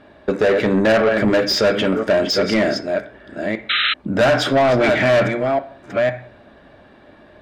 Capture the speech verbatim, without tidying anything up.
that they can never commit such an offense again. That's why we have